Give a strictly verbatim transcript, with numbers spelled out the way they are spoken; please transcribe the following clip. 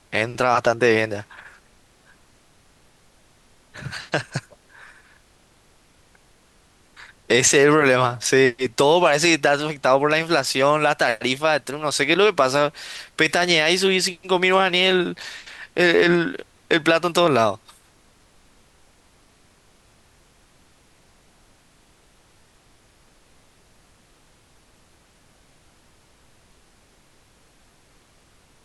Entra bastante bien ya. Ese es el problema. Sí, todo parece que está afectado por la inflación, la tarifa de Trump, no sé qué es lo que pasa. Pestañea y subí cinco mil guaraní el, el, el, el plato en todos lados.